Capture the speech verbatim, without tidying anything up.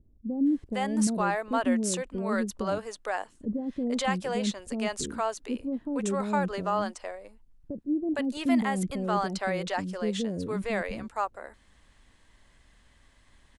Then the squire muttered certain words below his breath, ejaculations against Crosbie, which were hardly voluntary. But even as involuntary ejaculations were very improper.